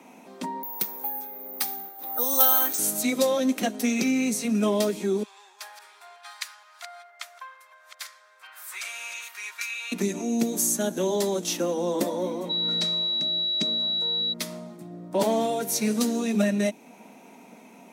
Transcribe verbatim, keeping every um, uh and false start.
Ластівонька, ти зі мною. Вийди, вийди у садочок, поцілуй мене.